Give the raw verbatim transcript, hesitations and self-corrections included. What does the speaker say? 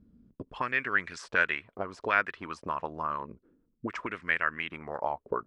Upon entering his study, I was glad that he was not alone, which would have made our meeting more awkward.